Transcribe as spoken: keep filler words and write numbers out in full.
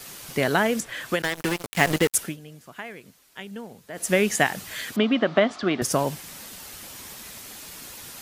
their lives when I'm doing candidate screening for hiring. I know, that's very sad. Maybe the best way to solve